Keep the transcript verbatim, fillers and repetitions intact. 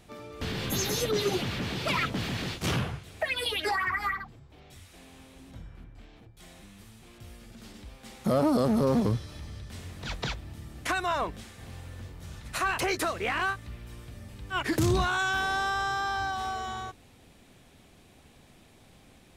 Oh. Come on! Ha! Take it, yeah! Wow!